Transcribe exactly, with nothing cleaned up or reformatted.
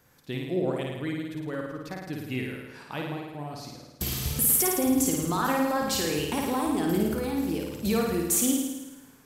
Or an agreement to wear protective gear. I'm Mike Rossio. Step into modern luxury at Langham in Grandview. Your boutique